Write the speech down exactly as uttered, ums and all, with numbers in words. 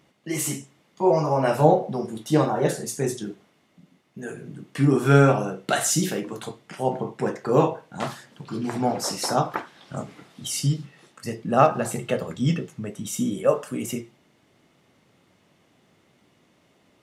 laissez pendre en avant, donc vous tirez en arrière, c'est une espèce de, de, de pullover euh, passif avec votre propre poids de corps. Hein. Donc le mouvement, c'est ça. Hein. Ici, vous êtes là, là c'est le cadre guide, vous mettez ici et hop, vous laissez